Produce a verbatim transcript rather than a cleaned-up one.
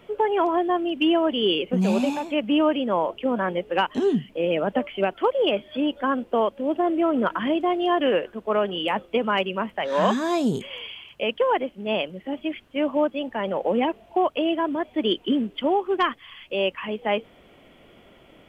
本当にお花見日和、そしてお出かけ日和の今日なんですが、ねうんえー、私は鳥江シー館と東山病院の間にあるところにやってまいりましたよ。はいえー、今日はですね、武蔵府中法人会の親子映画祭り in 調布が、えー、開催